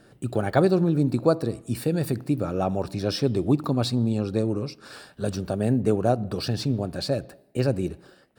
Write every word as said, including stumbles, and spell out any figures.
I quan acabi dos mil vint-i-quatre i fem efectiva l'amortització de vuit coma cinc milions d'euros, l'Ajuntament deurà dos-cents cinquanta-set, és a dir,